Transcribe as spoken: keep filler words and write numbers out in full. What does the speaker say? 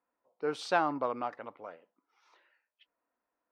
There's sound, but I'm not going to play it.